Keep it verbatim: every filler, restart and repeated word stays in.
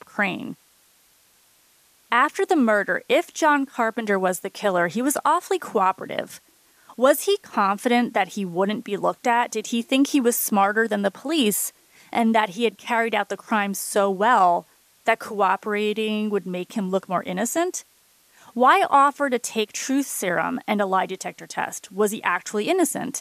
Crane. After the murder, if John Carpenter was the killer, he was awfully cooperative. Was he confident that he wouldn't be looked at? Did he think he was smarter than the police and that he had carried out the crime so well that cooperating would make him look more innocent? Why offer to take truth serum and a lie detector test? Was he actually innocent?